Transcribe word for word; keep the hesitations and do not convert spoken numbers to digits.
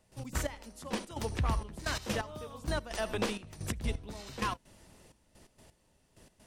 We sat and talked over problems, not doubt. There was never ever need to get blown out.